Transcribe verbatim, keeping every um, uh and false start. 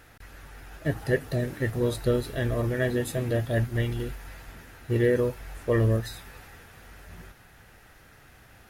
At that time it was thus an organization that had mainly Herero followers.